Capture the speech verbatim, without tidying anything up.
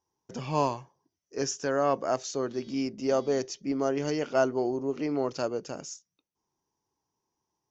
دردها، اضطراب، افسردگی، دیابت، بیماریهای قلب و عروقی مرتبط است.